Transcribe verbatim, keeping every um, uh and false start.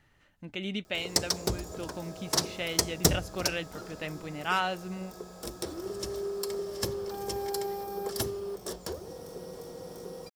Anche lì dipende molto con chi si sceglie di trascorrere il proprio tempo in Erasmus.